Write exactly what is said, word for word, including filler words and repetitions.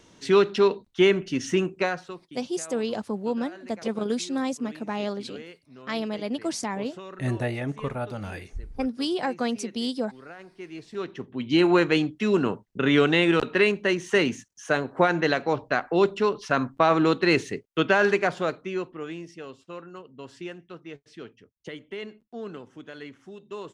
The History of a Woman That Revolutionized Microbiology. I am Eleni Corsari. And I am Corrado Nai. And we are going to be your... Puyehue veintiuno, Río Negro treinta y seis, San Juan de la Costa ocho, San Pablo trece. Total de casos activos, provincia de Osorno doscientos dieciocho. Chaitén uno, Futaleifú dos,